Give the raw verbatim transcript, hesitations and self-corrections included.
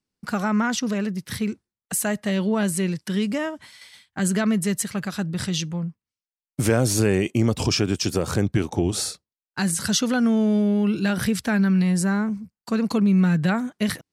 קרה משהו והילד התחיל, עשה את האירוע הזה לטריגר, אז גם את זה צריך לקחת בחשבון. ואז אם את חושדת שזה אכן פרקוס? אז חשוב לנו להרחיב את האנמנזה, קודם כל ממד"א, איך